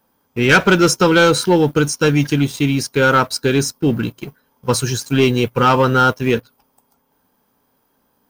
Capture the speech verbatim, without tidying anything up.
Я предоставляю слово представителю Сирийской Арабской Республики в осуществлении права на ответ.